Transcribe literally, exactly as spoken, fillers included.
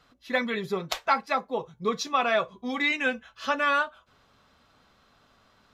희랑별님 손 딱 잡고 놓지 말아요. 우리는 하나.